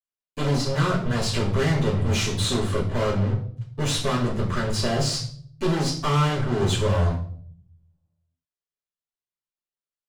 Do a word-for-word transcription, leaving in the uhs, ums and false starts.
"It is not Master Brandon who should sue for pardon," responded the princess. "It is I who is wrong."